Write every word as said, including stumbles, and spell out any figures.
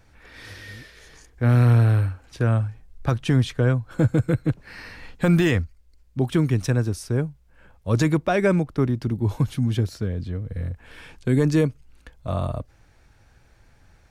아, 자, 박주영 씨가요. 현디, 목 좀 괜찮아졌어요? 어제 그 빨간 목도리 두르고 주무셨어야죠. 예. 저희가 이제 아,